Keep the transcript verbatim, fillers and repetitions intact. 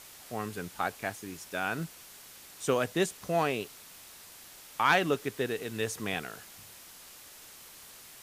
platforms and podcasts that he's done. So at this point, I look at it in this manner.